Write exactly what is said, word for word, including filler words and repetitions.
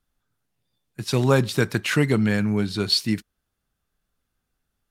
It's alleged that the trigger man was uh, Steve.